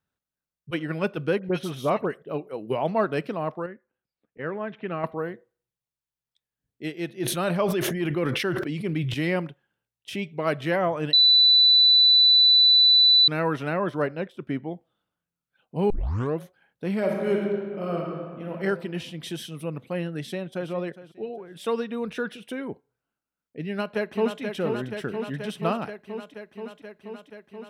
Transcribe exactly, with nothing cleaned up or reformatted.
But you're going to let the big businesses operate. Oh, Walmart, they can operate. Airlines can operate. It, it, it's not healthy for you to go to church, but you can be jammed cheek by jowl and hours and hours right next to people. Oh, they have good, uh, you know, air conditioning systems on the plane, and they sanitize all their. Well, so they do in churches too. And you're not that close to each other in church. You're just not.